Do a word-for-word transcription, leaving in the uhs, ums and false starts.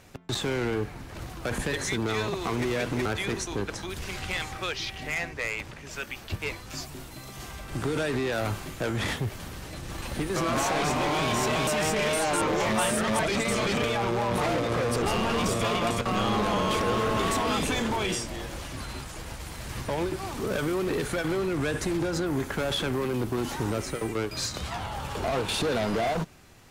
Sir, I fixed it now. I'm the admin, I fixed it. The boot team can't push, can they? Because they'll be kicked. Good idea. He does not say Only everyone, if everyone in red team does it, we crash everyone in the blue team. That's how it works. Oh shit, on God.